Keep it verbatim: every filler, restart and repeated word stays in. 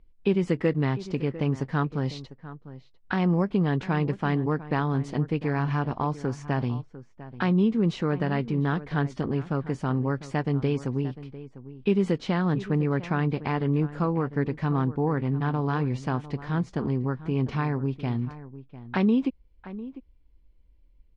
It is a good match to get things accomplished. I am working on trying to find work balance and figure out how to also study. I need to ensure that I do not constantly focus on work seven days a week. It is a challenge when you are trying to add a new coworker to come on board and not allow yourself to constantly work the entire weekend. I need to